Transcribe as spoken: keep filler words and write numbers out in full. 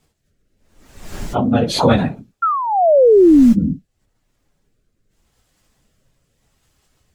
あんまり聞こえない。